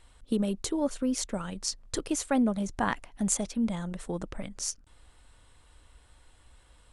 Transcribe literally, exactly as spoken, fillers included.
He made two or three strides, took his friend on his back, and set him down before the prince.